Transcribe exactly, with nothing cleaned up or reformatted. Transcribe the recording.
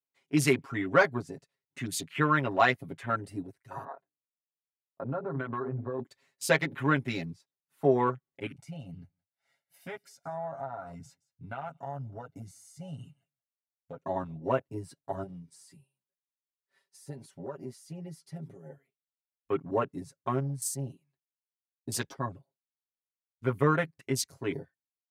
is a prerequisite to securing a life of eternity with God. Another member invoked Second Corinthians four eighteen. Fix our eyes not on what is seen, but on what is unseen. Since what is seen is temporary, but what is unseen is eternal. The verdict is clear.